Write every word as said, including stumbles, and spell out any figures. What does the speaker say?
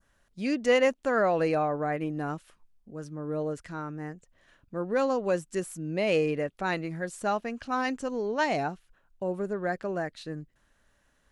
"You did it thoroughly, all right enough," was Marilla's comment. Marilla was dismayed at finding herself inclined to laugh over the recollection.